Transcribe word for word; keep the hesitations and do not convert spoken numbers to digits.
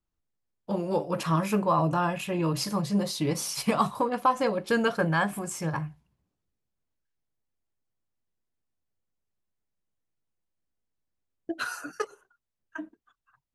我我我尝试过啊，我当然是有系统性的学习，然后后面发现我真的很难浮起来。